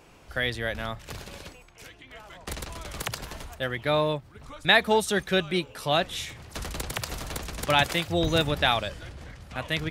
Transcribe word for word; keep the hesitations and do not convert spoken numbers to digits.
crazy right now. There we go. Mag holster could be clutch, but I think we'll live without it. I think we